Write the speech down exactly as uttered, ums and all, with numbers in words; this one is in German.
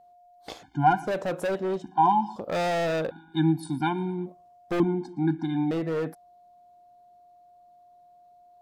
Du hast ja tatsächlich auch äh, im Zusammenbund mit den Mädels